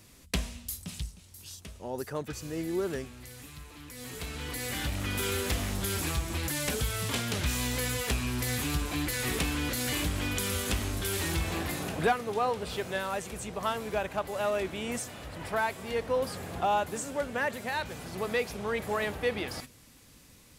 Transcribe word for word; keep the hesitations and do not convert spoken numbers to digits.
Just all the comforts of Navy living. We're down in the well of the ship now. As you can see behind me, we've got a couple L A Vs, some tracked vehicles. Uh, this is where the magic happens. This is what makes the Marine Corps amphibious.